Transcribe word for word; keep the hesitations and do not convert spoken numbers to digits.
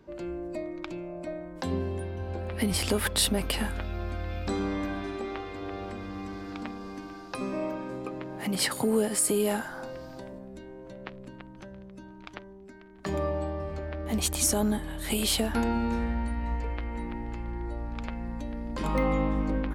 Wenn ich Luft schmecke, wenn ich Ruhe sehe, wenn ich die Sonne rieche